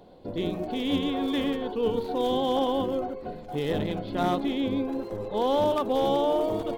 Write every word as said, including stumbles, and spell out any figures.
Stinky little sword, hear him shouting all aboard.